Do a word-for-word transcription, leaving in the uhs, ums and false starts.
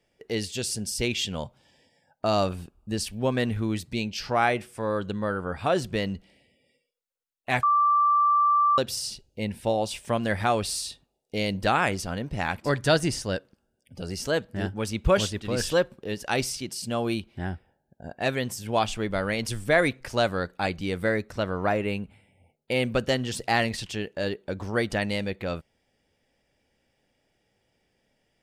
is just sensational, of this woman who's being tried for the murder of her husband after slips and falls from their house and dies on impact. Or does he slip? Does he slip? Yeah. Was he pushed? Was he Did pushed? he slip? It's icy. It's snowy. Yeah. Uh, evidence is washed away by rain. It's a very clever idea, very clever writing, and but then just adding such a, a, a great dynamic of